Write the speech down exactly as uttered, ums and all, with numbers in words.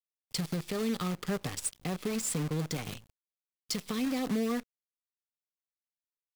to fulfilling our purpose every single day. To find out more,